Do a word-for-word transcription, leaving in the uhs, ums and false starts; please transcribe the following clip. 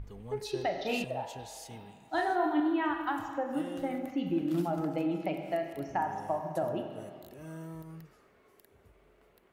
Cât și pe cei dragi. În România a scăzut sensibil numărul de infectări cu SARS CoV doi,